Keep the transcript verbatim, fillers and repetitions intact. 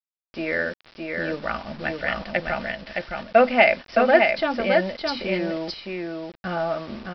steer steer you wrong, my you friend. Wrong, I promise. I promise. Okay, so okay, let's jump so in let's jump into um,